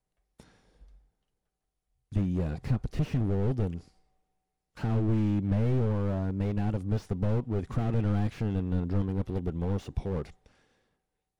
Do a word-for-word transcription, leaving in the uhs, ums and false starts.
the uh, competition world and how we may or uh, may not have missed the boat with crowd interaction and uh, drumming up a little bit more support.